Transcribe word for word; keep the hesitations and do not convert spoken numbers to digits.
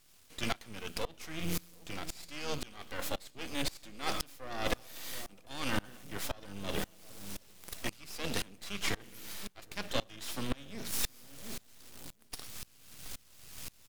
Do not commit adultery. Do not steal. Do not bear false witness. Do not defraud. And honor your father and mother. And he said to him, Teacher, I've kept all these from my youth.